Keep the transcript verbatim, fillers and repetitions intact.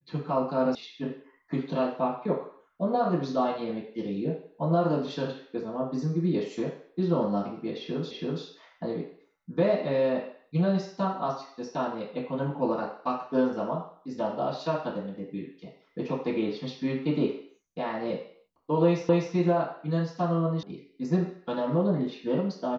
Türk halkı arasında hiçbir kültürel fark yok. Onlar da bizle aynı yemekleri yiyor. Onlar da dışarı çıktığı zaman bizim gibi yaşıyor. Biz de onlar gibi yaşıyoruz. yaşıyoruz. Hani, ve e, Yunanistan açıkçası hani ekonomik olarak baktığın zaman bizden de aşağı kademede bir ülke. Ve çok da gelişmiş bir ülke değil. Yani dolayısıyla Yunanistan olan ilişki değil. Bizim önemli olan ilişkilerimiz daha